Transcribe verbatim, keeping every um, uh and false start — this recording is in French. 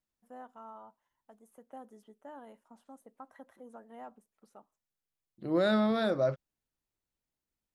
heures à, à dix-sept heures, dix-huit heures, et franchement, c'est pas très très agréable tout ça. Ouais, ouais, ouais. Bah,